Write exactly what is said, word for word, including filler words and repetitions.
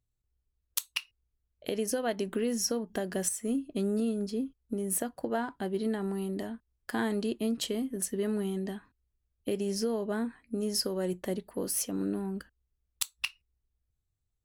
Erizooba degrees z'obutagasi enyingi niziza kuba abiri na mwenda kandi enkye zibe mwenda. Erizooba n'izooba ritari kwosya munonga.